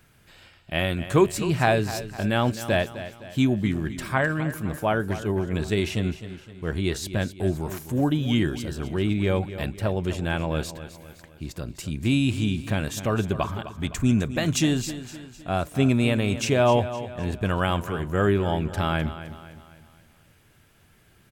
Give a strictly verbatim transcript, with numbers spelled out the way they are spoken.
And Coetzee has announced that he will be retiring from the Flyers organization, where he has spent over forty years as a radio and television analyst. He's done T V. He kind of started the behind, between the benches uh, thing in the N H L and has been around for a very long time.